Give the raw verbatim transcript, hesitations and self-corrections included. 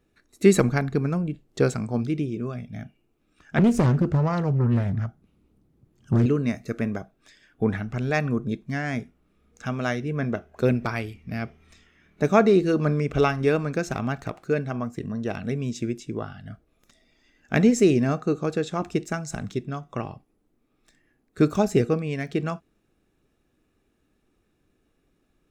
ที่สำคัญคือมันต้องเจอสังคมที่ดีด้วยนะอันที่สามคือภาวะอารมณ์รุนแรงครับวัยรุ่นเนี่ยจะเป็นแบบหุนหันพลันแล่นหงุดหงิดง่ายทำอะไรที่มันแบบเกินไปนะครับแต่ข้อดีคือมันมีพลังเยอะมันก็สามารถขับเคลื่อนทำบางสิ่งบางอย่างได้มีชีวิตชีวาเนาะอันที่สี่เนาะคือเขาจะชอบคิดสร้างสรรค์คิดนอกกรอบคือข้อเสียก็มีนะคิดนอก